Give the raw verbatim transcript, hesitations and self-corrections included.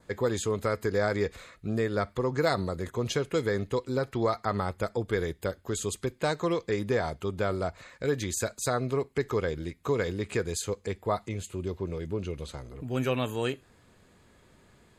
e quali sono tratte le aree nel programma del concerto evento La tua amata operetta. Questo spettacolo è ideato dal regista Sandro Pecorelli Corelli, che adesso è qua in studio con noi. Buongiorno Sandro. Buongiorno a voi.